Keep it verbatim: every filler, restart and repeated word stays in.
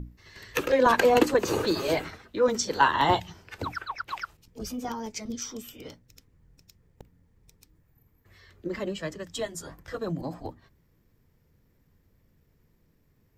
对了 ，A I 错题笔用起来。我现在要来整理数学。你们看刘璇这个卷子特别模糊。